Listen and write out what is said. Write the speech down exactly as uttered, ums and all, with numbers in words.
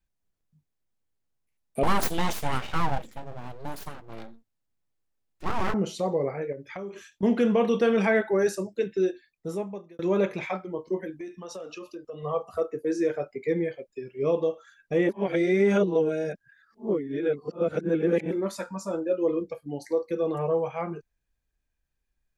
خلاص ماشي، هحاول كده مع انها صعبة يعني. لا يا عم مش صعبة ولا حاجة، بتحاول. ممكن برضو تعمل حاجة كويسة، ممكن ت- تظبط جدولك لحد ما تروح البيت مثلا. شفت انت النهاردة خدت فيزياء، خدت كيمياء، خدت رياضة، هي روح ايه يلا بقى. خدنا اللي نفسك مثلا جدول وانت في المواصلات كده، انا هروح اعمل